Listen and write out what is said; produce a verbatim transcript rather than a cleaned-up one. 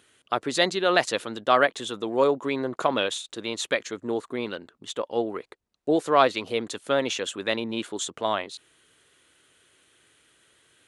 I presented a letter from the directors of the Royal Greenland Commerce to the Inspector of North Greenland, Mister Ulrich, authorizing him to furnish us with any needful supplies.